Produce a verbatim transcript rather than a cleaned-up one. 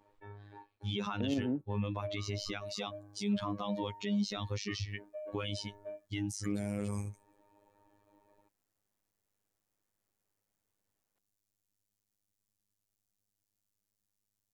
遗憾的是，嗯、我们把这些想象经常当作真相和事实关系，因此。No.